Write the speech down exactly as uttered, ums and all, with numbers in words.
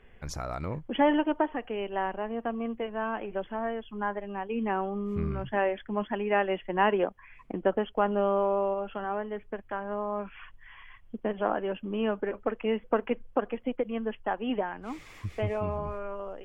cansada, ¿no? Pues ¿sabes lo que pasa? Que la radio también te da, y lo sabes, una adrenalina, un, mm. o sea, es como salir al escenario. Entonces cuando sonaba el despertador y pensaba, Dios mío, pero ¿por qué, por qué, por qué estoy teniendo esta vida, no? Pero